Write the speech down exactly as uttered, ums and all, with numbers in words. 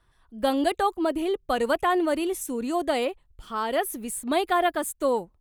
गंगटोकमधील पर्वतांवरील सूर्योदय फारच विस्मयकारक असतो.